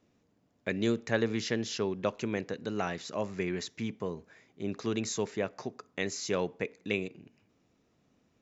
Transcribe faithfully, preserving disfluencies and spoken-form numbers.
a new television show documented the lives of various people, including Sophia Cooke and Seow Peck Leng